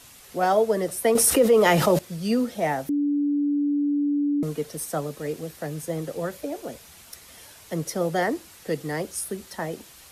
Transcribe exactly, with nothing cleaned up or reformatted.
Well, when it's Thanksgiving, I hope you have and get to celebrate with friends and or family. Until then, good night, sleep tight.